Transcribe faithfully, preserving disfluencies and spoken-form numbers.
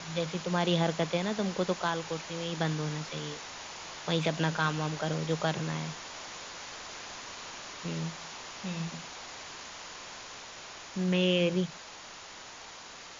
जैसी तुम्हारी हरकत है ना, तुमको तो काल कोठरी में ही बंद होना चाहिए। वहीं से अपना काम वाम करो जो करना है। हम्म। हम्म। मेरी